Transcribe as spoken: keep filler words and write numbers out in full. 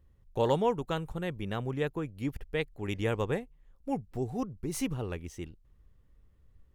কলমৰ দোকানখনে বিনামূলীয়াকৈ গিফ্ট পেক কৰি দিয়াৰ বাবে মোৰ বহুত বেছি ভাল লাগিছিল।